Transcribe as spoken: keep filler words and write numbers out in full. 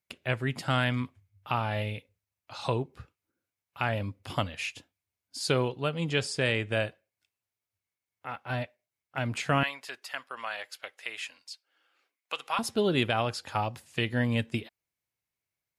every time I hope, I am punished. So let me just say that I, I I'm trying to temper my expectations. But the possibility of Alex Cobb figuring it the